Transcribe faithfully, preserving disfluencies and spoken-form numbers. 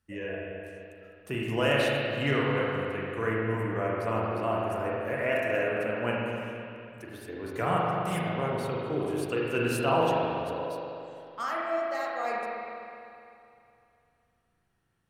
Yeah. The last year or whatever, the great movie ride was on, was on, because I, after that, every time when it was, it was gone, damn, that ride was so cool. Just like the nostalgia was awesome. I rode that ride